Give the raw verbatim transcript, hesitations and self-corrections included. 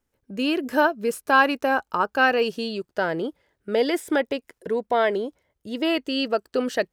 दीर्घ विस्तारित आकारैः युक्तानि मेलिस्मटिक् रूपाणि इवेति वक्तुं शक्यते।